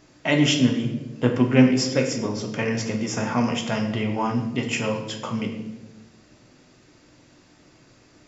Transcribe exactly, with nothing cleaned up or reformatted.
Additionally, the program is flexible so parents can decide how much time they want their child to commit.